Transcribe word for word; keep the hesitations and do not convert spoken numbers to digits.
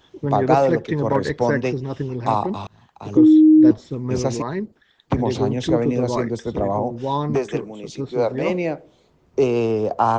pagado lo que corresponde a, a, a los últimos años que ha venido haciendo este trabajo desde el municipio de Armenia. Eh, ha